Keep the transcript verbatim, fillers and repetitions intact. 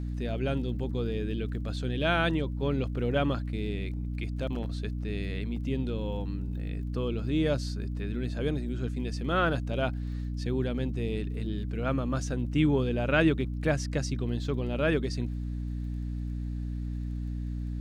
este, hablando un poco de, de lo que pasó en el año, con los programas que, que estamos este, emitiendo eh, todos los días, este, de lunes a viernes, incluso el fin de semana. Estará seguramente el, el programa más antiguo de la radio, que casi comenzó con la radio, que es en